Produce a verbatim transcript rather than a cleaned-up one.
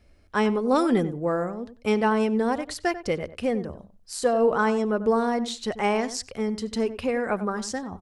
I am alone in the world, and I am not expected at Kendall, so I am obliged to ask and to take care of myself.